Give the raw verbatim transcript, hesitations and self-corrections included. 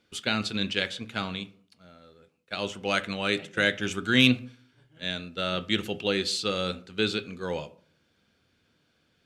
Wisconsin and Jackson County. Uh, the cows were black and white, the tractors were green, and a uh, beautiful place uh, to visit and grow up.